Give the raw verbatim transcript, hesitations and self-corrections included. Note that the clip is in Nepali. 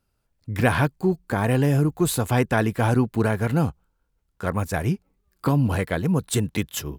ग्राहकको कार्यालयहरूको सफाई तालिकाहरू पुरा गर्न कर्मचारी कम भएकाले म चिन्तित छु।